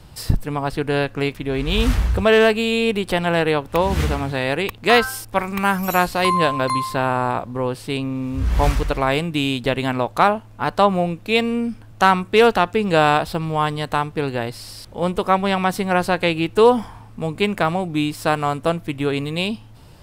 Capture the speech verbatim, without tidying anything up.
Terima kasih udah klik video ini. Kembali lagi di channel Eri Okto bersama saya Eri. Guys, pernah ngerasain nggak nggak bisa browsing komputer lain di jaringan lokal? Atau mungkin tampil tapi nggak semuanya tampil, guys. Untuk kamu yang masih ngerasa kayak gitu, mungkin kamu bisa nonton video ini nih.